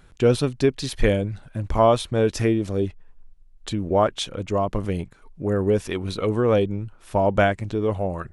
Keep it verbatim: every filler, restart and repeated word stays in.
Joseph dipped his pen and paused meditatively to watch a drop of ink, wherewith it was overladen, fall back into the horn.